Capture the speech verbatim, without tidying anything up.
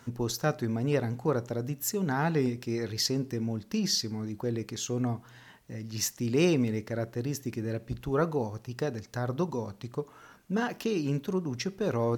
impostato in maniera ancora tradizionale, che risente moltissimo di quelle che sono eh, gli stilemi, le caratteristiche della pittura gotica, del tardo gotico, ma che introduce però